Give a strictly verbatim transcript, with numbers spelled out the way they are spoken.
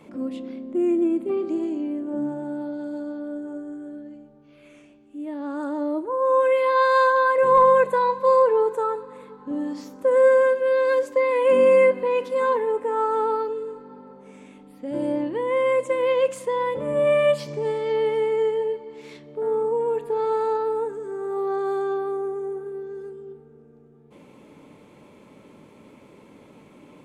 Koş deli deli vay. Yağmur yağar oradan buradan, üstümüzde ipek yorgan. Seveceksen işte buradan.